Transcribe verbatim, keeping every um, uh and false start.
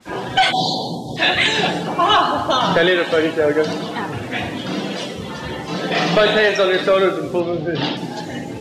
Can I leave it for you, Helga? Put hands on your shoulders and pull them in.